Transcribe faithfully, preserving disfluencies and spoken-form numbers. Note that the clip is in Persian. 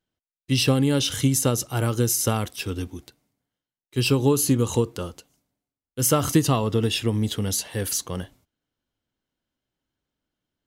پیشانیش خیس از عرق سرد شده بود. کش و قوسی به خود داد. به سختی تعادلش رو میتونست حفظ کنه.